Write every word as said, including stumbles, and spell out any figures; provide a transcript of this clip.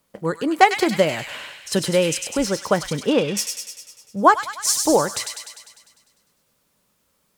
were invented there. So today's Quizlet question is, what sport